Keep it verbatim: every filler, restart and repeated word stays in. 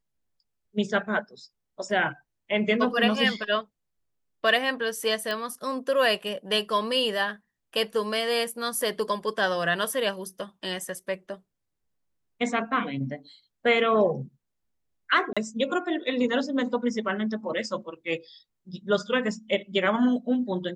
mis zapatos. O sea, O entiendo por que no sé. ejemplo, por ejemplo, si hacemos un trueque de comida, que tú me des, no sé, tu computadora, no sería justo en ese aspecto. Exactamente. Pero antes, yo creo que el, el dinero se inventó principalmente por eso, porque los trueques eh, llegaban a un, un punto en